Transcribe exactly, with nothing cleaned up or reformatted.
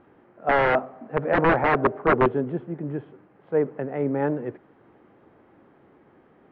uh, have ever had the privilege, and just you can just say an amen if